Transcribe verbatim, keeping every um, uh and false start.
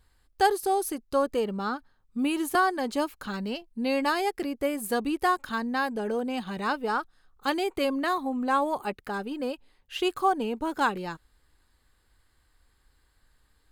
સત્તરસો સિત્તોતેરમાં મિર્ઝા નજફ ખાને નિર્ણાયક રીતે ઝબિતા ખાનના દળોને હરાવ્યા અને તેમના હુમલાઓ અટકાવીને શીખોને ભગાડ્યા.